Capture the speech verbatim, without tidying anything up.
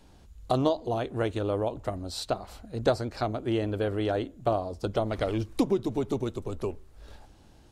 are not like regular rock drummers' stuff. It doesn't come at the end of every eight bars. The drummer goes dub dub dub dub dub.